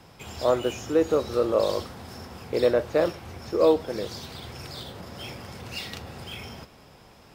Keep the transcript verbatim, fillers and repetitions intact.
on the slit of the log in an attempt to open it.